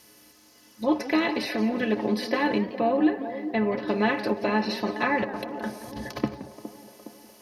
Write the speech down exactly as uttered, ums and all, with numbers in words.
Wodka is vermoedelijk ontstaan in Polen en wordt gemaakt op basis van aardappelen.